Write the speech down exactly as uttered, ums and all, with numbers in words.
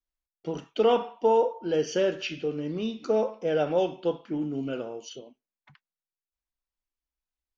Purtroppo l'esercito nemico era molto più numeroso.